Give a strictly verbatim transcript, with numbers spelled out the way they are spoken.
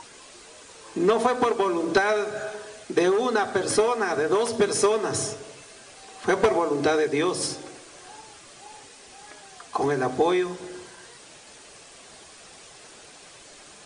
No fue por voluntad de una persona, de dos personas, fue por voluntad de Dios, con el apoyo